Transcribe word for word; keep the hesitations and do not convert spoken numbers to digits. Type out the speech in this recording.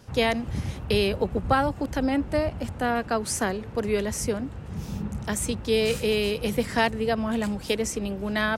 que han eh, ocupado justamente esta causal por violación. Así que eh, es dejar, digamos, a las mujeres sin ninguna